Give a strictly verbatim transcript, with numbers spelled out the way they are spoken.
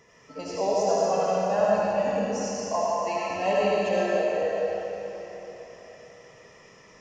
is also one of the founding members of the Canadian Journal of Earth.